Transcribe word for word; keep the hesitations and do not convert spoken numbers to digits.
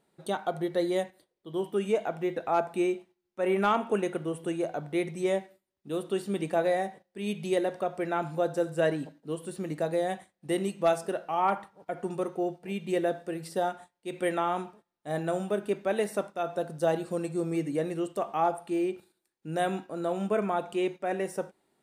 क्या अपडेट आई है, तो दोस्तों ये अपडेट आपके परिणाम को लेकर दोस्तों ये अपडेट दी है। दोस्तों इसमें लिखा गया है प्री डीएलएफ का परिणाम होगा जल्द जारी। दोस्तों इसमें लिखा गया है दैनिक भास्कर आठ अक्टूबर को प्री डीएलएफ परीक्षा के परिणाम नवंबर के पहले सप्ताह तक जारी होने की उम्मीद। यानी दोस्तों आपके नवंबर माह के पहले सप्ताह